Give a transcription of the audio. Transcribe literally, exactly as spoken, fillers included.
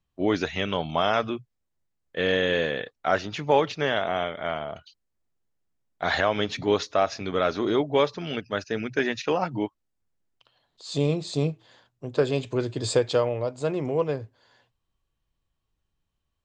coisa, renomado, é, a gente volte, né, a, a, a realmente gostar assim do Brasil. Eu gosto muito, mas tem muita gente que largou. Sim, sim. Muita gente, depois daquele sete a um lá, desanimou, né?